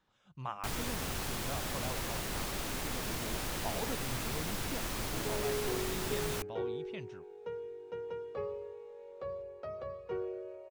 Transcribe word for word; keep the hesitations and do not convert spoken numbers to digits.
马车的呢，后来我告诉他，薄的东西都一片，往外头一片面包，一片纸。